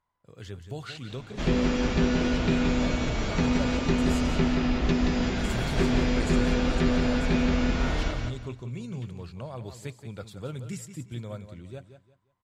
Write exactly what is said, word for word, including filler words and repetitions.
že vošli do krvi. Niekoľko minút možno, alebo sekúnd, ak sú veľmi disciplinovaní tí ľudia,